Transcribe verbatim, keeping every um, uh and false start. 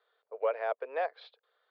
What happened next?